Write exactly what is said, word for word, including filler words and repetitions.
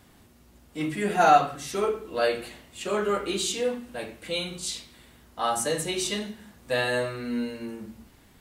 If you have short like shoulder issue like pinch uh, sensation, then